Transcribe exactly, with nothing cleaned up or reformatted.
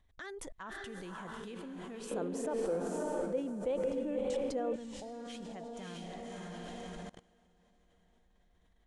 And after they had given her some supper, they begged her to tell them all she had done.